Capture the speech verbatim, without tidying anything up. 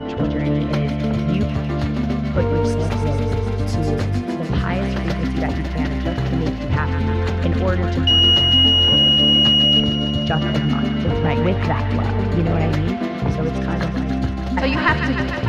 journey is you have to put yourself to the highest frequency that you can just to make you happy in order to just as much, right, with that love. You know what I mean? So it's kind of like... So you have to